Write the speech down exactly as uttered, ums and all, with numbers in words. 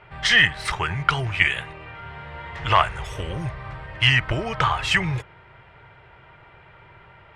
志存高远，揽湖以博大胸。